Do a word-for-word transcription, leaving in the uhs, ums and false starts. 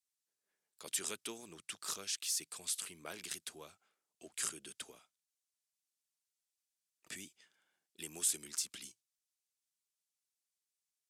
Quand tu retournes au tout croche qui s'est construit malgré toi, au creux de toi. Puis, les mots se multiplient.